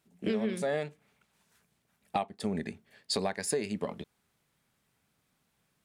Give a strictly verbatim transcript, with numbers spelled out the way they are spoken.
You mm-hmm. know what I'm saying? Opportunity. So like I said, he brought this.